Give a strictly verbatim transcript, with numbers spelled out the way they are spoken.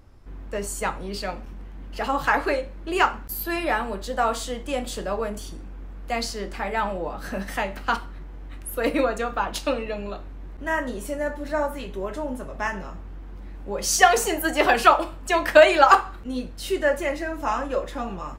的响一声，然后还会亮。虽然我知道是电池的问题，但是它让我很害怕，所以我就把秤扔了。那你现在不知道自己多重怎么办呢？我相信自己很瘦就可以了。你去的健身房有秤吗？